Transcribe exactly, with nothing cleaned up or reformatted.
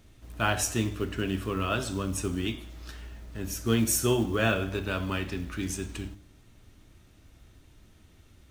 fasting for twenty-four hours once a week. And it's going so well that I might increase it to